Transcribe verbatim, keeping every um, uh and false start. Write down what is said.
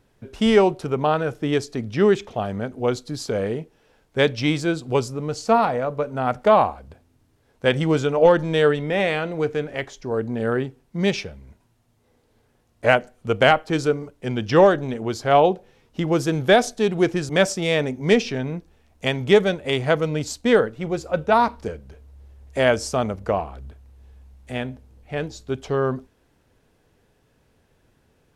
appealed to the monotheistic Jewish climate was to say that Jesus was the Messiah but not God, that he was an ordinary man with an extraordinary mission. At the baptism in the Jordan, it was held, he was invested with his messianic mission and given a heavenly spirit. He was adopted as Son of God, and hence the term